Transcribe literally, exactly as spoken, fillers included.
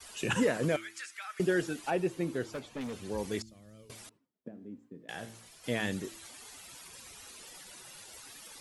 Yeah, yeah no, it just got me. There's, a, I just think there's such thing as worldly sorrow that leads to death, and